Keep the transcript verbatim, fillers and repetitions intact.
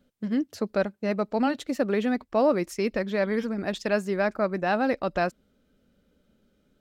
Mhm, super. Ja iba pomaličky sa blížime k polovici, takže ja vyzvem ešte raz divákov, aby dávali otázky.